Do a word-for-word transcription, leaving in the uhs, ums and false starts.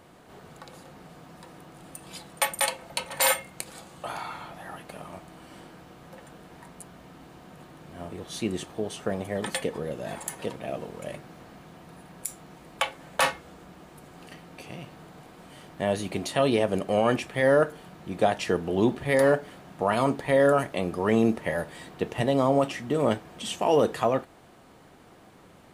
There we go. Now you'll see this pull string here. Let's get rid of that. Get it out of the way. Okay. Now as you can tell, you have an orange pair, you got your blue pair, brown pair, and green pair. Depending on what you're doing, just follow the color.